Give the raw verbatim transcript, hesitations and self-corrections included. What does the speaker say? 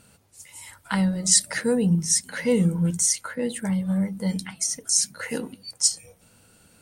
I was screwing the screw with the screwdriver, then I said screw it.